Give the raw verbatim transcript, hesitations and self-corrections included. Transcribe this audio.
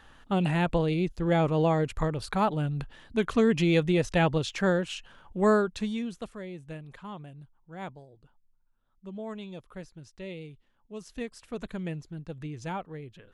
Unhappily, throughout a large part of Scotland, the clergy of the established church were, to use the phrase then common, rabbled. The morning of Christmas Day was fixed for the commencement of these outrages.